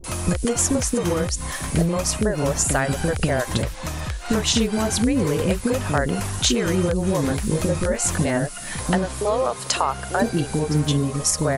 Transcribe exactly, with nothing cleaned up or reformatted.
But this was the worst and most frivolous side of her character, for she was really a good-hearted, cheery little woman with a brisk manner and a flow of talk unequaled in Geneva Square.